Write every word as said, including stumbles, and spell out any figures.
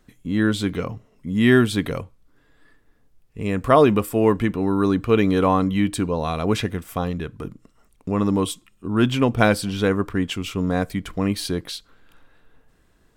years ago, years ago. And probably before people were really putting it on YouTube a lot. I wish I could find it, but one of the most original passages I ever preached was from Matthew twenty-six.